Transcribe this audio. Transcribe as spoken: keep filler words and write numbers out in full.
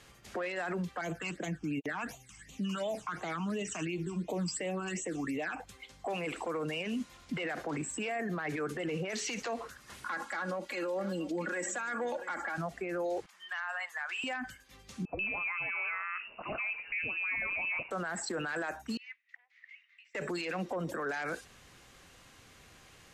puede dar un parte de tranquilidad. No acabamos de salir de un consejo de seguridad con el coronel de la policía, el mayor del ejército. Acá no quedó ningún rezago, acá no quedó nada en la vía. Nacional a tiempo y se pudieron controlar